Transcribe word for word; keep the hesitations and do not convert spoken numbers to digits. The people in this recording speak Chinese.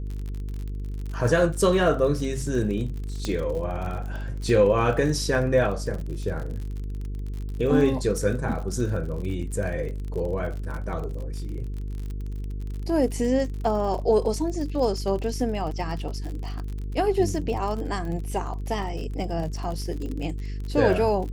好像重要的东西是你酒啊酒啊跟香料像不像？因为九层塔不是很容易在国外拿到的东西。对，其实呃，我我上次做的时候就是没有加九层塔，因为就是比较难找在那个超市里面，所以我就